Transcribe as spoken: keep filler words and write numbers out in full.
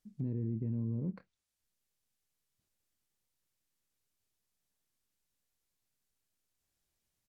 nereli genel olarak?